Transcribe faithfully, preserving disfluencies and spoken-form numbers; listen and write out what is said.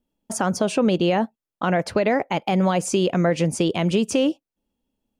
on social media on our Twitter at N Y C Emergency M G T,